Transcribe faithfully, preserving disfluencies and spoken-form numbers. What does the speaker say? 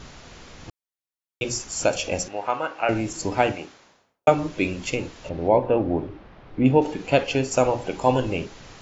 Names such as Muhammad Arif Suhaimi, Thum Ping Cheng, and Walter Woon, we hope to capture some of the common names